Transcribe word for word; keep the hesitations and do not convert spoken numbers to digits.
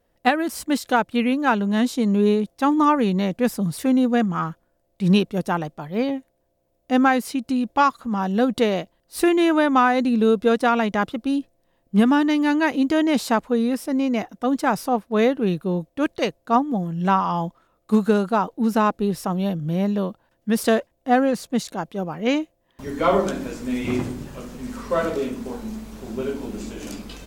Eric Smith ကပြည်ရင်းကလုပ်ငန်းရှင်တွေ၊ကျောင်းသားတွေနဲ့တွေ့ဆုံဆွေးနွေးပွဲမှာဒီနေ့ပြောကြားလိုက်ပါတယ်။ M I C T Park မှာလုပ်တဲ့ဆွေးနွေးပွဲမှာအဲ့ဒီလိုပြောကြားလိုက်တာဖြစ်ပြီးမြန်မာနိုင်ငံကအင်တာနက်ရှာဖွေရေးစနစ်နဲ့အသုံးချ software တွေကိုတိုးတက်ကောင်းမွန်လာအောင် Google ကဦးစားပေးဆောင်ရွက်မယ်လို့ Mister Eric Smith ကပြောပါတယ်။ Your government has made an incredibly important political decision